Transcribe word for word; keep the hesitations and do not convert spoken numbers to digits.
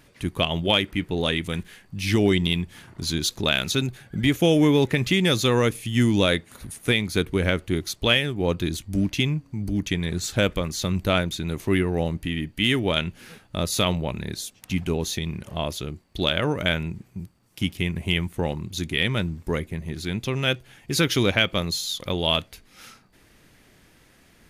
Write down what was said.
to come, why people are even joining these clans. And before we will continue, there are a few like things that we have to explain. What is booting? Booting is happens sometimes in a free roam PvP when uh, someone is DDoSing other player and kicking him from the game and breaking his internet. It actually happens a lot